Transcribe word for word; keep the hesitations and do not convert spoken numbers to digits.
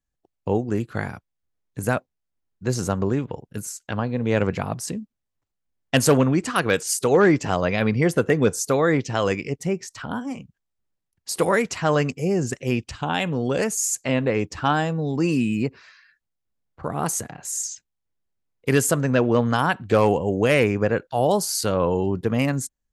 Holy crap. Is that, this is unbelievable. It's, am I going to be out of a job soon? And so when we talk about storytelling, I mean, here's the thing with storytelling, it takes time. Storytelling is a timeless and a timely process. It is something that will not go away, but it also demands